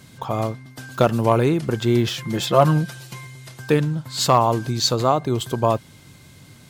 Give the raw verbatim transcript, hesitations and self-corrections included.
ਧੋਖਾ ਕਰਨ ਵਾਲੇ ਬ੍ਰਜੇਸ਼ ਮਿਸ਼ਰਾ ਨੂੰ ਤਿੰਨ ਸਾਲ ਦੀ ਸਜ਼ਾ ਤੇ ਉਸ ਤੋਂ ਬਾਅਦ